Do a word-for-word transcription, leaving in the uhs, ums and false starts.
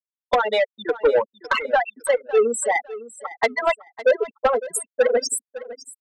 finance your phone. I got you set things set. I feel like I feel like this pretty much pretty much